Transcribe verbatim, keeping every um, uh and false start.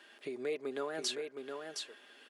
He made me no answer. He made me no answer.